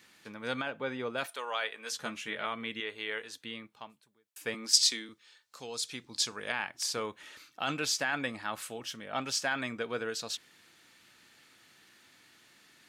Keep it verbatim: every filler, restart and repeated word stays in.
And no matter whether you're left or right in this country, our media here is being pumped with things to cause people to react. So understanding how fortunate we are, understanding that whether it's Australia,